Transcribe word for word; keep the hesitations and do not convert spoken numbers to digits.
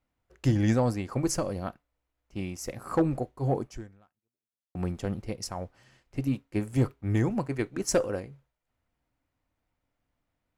kỳ lý do gì không biết sợ chẳng hạn, thì sẽ không có cơ hội truyền lại của mình cho những thế hệ sau. Thế thì cái việc nếu mà cái việc biết sợ đấy